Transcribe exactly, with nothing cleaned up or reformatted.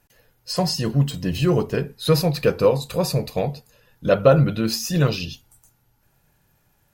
cent six route des Vieux Rothets, soixante-quatorze, trois cent trente, La Balme-de-Sillingy